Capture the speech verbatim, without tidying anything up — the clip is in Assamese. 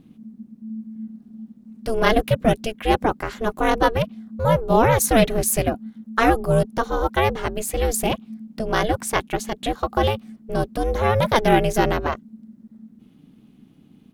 তোমালোকে প্ৰতিক্ৰিয়া প্ৰকাশ নকৰাৰ বাবে মই বৰ আচৰিত হৈছিলোঁ আৰু গুৰুত্ব সহকাৰে ভাবিছিলোঁ যে তোমালোক ছাত্ৰ ছাত্ৰীসকলে নতুন ধৰণে আদৰণি জনাবা।